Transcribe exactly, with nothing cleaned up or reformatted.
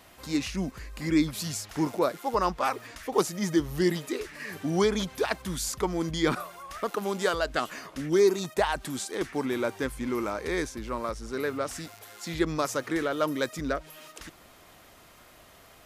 qui échouent, qui réussissent. Pourquoi? Il faut qu'on en parle, il faut qu'on se dise des vérités. Veritatus, comme on dit, comme on dit en latin. Veritatus. Et pour les latins philo là, et ces gens-là, ces élèves-là, si, si j'ai massacré la langue latine là,